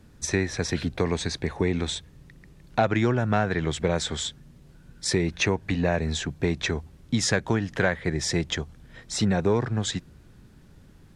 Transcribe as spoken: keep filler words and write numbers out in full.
César se quitó los espejuelos, abrió la madre los brazos, se echó Pilar en su pecho y sacó el traje deshecho, sin adornos y